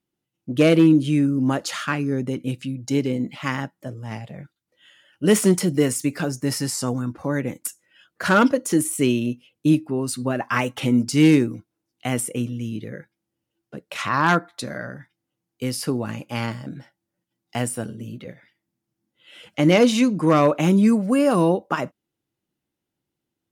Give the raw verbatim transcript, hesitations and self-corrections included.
getting you much higher than if you didn't have the ladder. Listen to this because this is so important. Competency equals what I can do as a leader, but character is who I am as a leader. And as you grow, and you will by